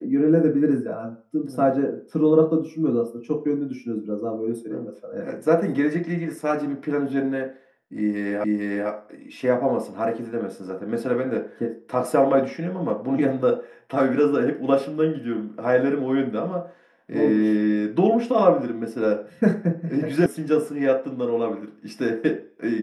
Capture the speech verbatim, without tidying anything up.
Yönelebiliriz yani. Tıp Evet. sadece tır olarak da düşünmüyoruz aslında. Çok yönlü düşünüyoruz biraz abi, öyle söyleyeyim Evet. ben sana yani. Evet, zaten gelecekle ilgili sadece bir plan üzerine eee, eee, şey yapamazsın, hareket edemezsin zaten. Mesela ben de Kes taksi almayı düşünüyorum ama bunun yanında tabii biraz da hep ulaşımdan gidiyorum. Hayallerim o yönde ama Dolmuş. eee dolmuş da alabilirim mesela. E, güzel Sincan Sıhhi hattından olabilir. İşte e,